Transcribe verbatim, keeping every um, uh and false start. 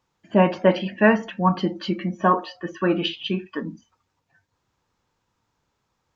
said that he first wanted to consult the Swedish chieftains.